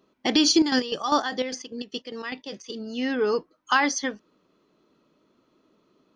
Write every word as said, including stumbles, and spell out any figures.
Additionally, all other significant markets in Europe are served.